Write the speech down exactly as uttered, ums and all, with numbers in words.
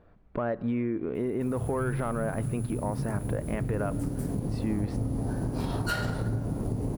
But you, in the horror genre, I think you also have to amp it up to